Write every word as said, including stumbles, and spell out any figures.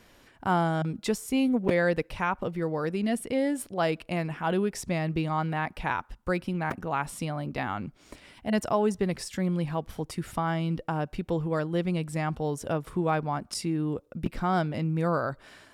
Um, just seeing where the cap of your worthiness is, like, and how to expand beyond that cap, breaking that glass ceiling down. And it's always been extremely helpful to find uh, people who are living examples of who I want to become and mirror.